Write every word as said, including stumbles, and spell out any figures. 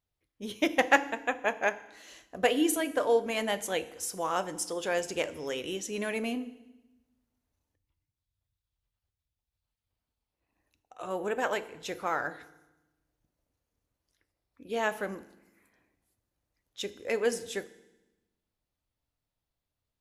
Yeah. But he's like the old man that's like suave and still tries to get with the ladies. You know what I mean? Oh, what about like Jakar? Yeah, from Ja- it was Ja-